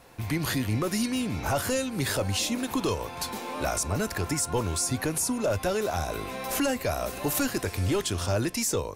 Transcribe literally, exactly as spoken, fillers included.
במחירים מדהימים, החל מ-חמישים נקודות. להזמנת כרטיס בונוס היכנסו לאתר אל על. פלייקארד הופך את הקניות שלך לטיסות.